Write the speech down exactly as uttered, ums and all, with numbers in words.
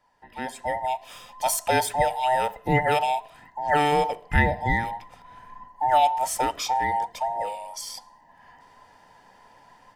This will discuss what you have already heard or read, not the section in the tools.